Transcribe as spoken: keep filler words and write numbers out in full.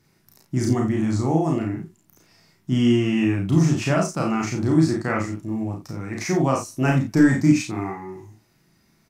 із мобілізованими. І дуже часто наші друзі кажуть, ну от, якщо у вас навіть теоретично